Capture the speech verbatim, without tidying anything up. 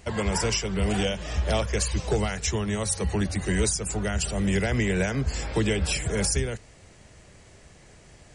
Ebben az esetben ugye elkezdtük kovácsolni azt a politikai összefogást, ami remélem, hogy egy széles